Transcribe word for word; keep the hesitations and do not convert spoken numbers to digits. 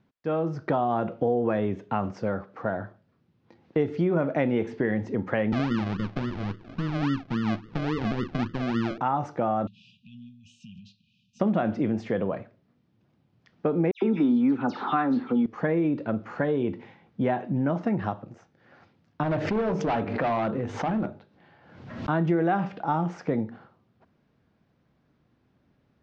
Does God always answer prayer? If you have any experience in praying, ask God and you receive it, sometimes even straight away. But maybe you've had times when you prayed and prayed, yet nothing happens. And it feels like God is silent. And you're left asking,